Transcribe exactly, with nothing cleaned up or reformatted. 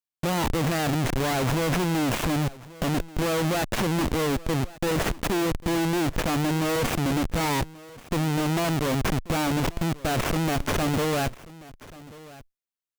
That is having to wise resolution, and it will rapidly for the first two or three weeks on the Norseman attack, in remembrance of Browner's confession next Sunday.